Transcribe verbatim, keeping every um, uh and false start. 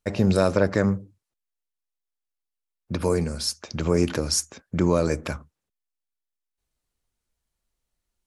Jakým zázrakem? Dvojnost, dvojitost, dualita.